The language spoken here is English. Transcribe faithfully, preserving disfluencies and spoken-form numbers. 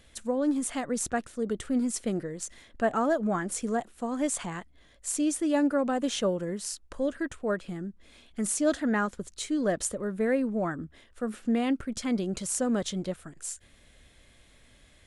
rolling his hat respectfully between his fingers, but all at once he let fall his hat, seized the young girl by the shoulders, pulled her toward him, and sealed her mouth with two lips that were very warm for a man pretending to so much indifference.